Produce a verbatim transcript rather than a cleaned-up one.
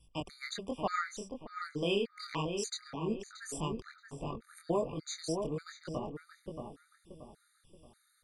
Exit the far late alley down tap about four and four the bug the bug the bug.